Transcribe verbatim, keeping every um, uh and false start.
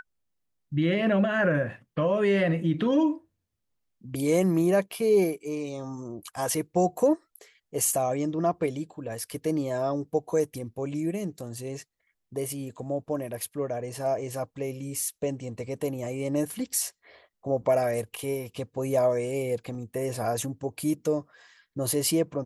Bien, Omar, todo bien. ¿Y tú? Bien, mira que em, hace poco estaba viendo una película, es que tenía un poco de tiempo libre, entonces decidí como poner a explorar esa, esa playlist pendiente que tenía ahí de Netflix, como para ver qué, qué podía ver, qué me interesaba hace un poquito. No sé si de pronto